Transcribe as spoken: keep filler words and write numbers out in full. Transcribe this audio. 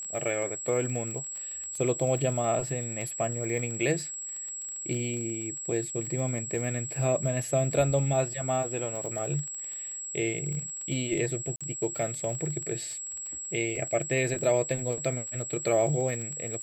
alrededor de todo el mundo. Solo tomo llamadas en español y en inglés. Y pues últimamente me han entrado, me han estado entrando más llamadas de lo normal. Eh, y es un poquitico cansón porque pues eh, aparte de ese trabajo tengo también otro trabajo en, en lo